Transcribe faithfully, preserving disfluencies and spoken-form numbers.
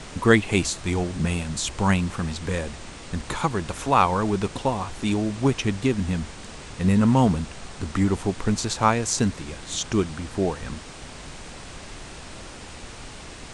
In great haste the old man sprang from his bed, and covered the flower with the cloth the old witch had given him, and in a moment the beautiful Princess Hyacinthia stood before him.